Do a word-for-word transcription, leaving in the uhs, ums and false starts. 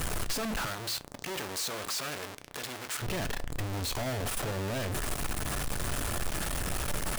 Sometimes, Peter was so excited that he would forget and was all four-legged.